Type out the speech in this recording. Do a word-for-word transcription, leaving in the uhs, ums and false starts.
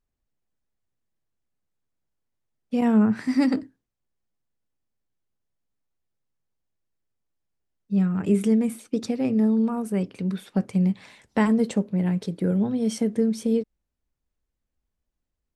Ya ya izlemesi bir kere inanılmaz zevkli buz pateni. Ben de çok merak ediyorum ama yaşadığım şehir